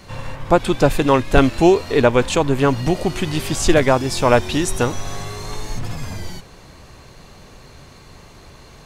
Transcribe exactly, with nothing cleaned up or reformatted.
pas tout à fait dans le tempo et la voiture devient beaucoup plus difficile à garder sur la piste. Hein.